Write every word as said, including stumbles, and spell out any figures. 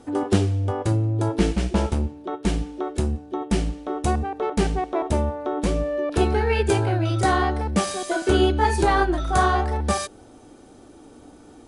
Hickory dickory dock, the bee buzzed round the clock.